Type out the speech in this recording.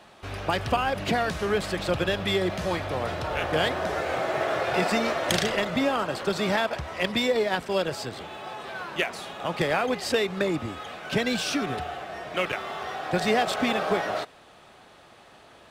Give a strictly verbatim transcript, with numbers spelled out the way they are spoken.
My five characteristics of an N B A point guard, okay? Is he, is he, and be honest, does he have N B A athleticism? Yes. Okay, I would say maybe. Can he shoot it? No doubt. Does he have speed and quickness?